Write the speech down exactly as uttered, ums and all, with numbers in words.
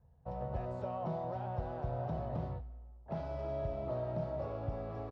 That's alright.